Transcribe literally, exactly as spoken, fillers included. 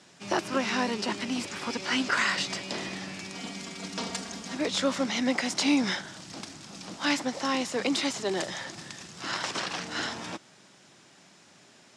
That's what I heard in Japanese before the plane crashed. A ritual from Himiko's tomb. Why is Matthias so interested in it?